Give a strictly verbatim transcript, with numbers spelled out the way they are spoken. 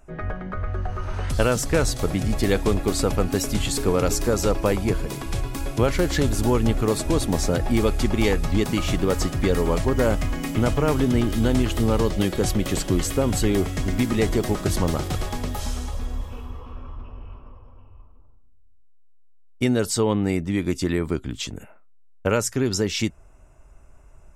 Рассказ победителя конкурса фантастического рассказа «Поехали!», вошедший в сборник Роскосмоса и в октябре две тысячи двадцать первого года направленный на Международную космическую станцию в библиотеку космонавтов. Инерционные двигатели выключены. Раскрыв защиту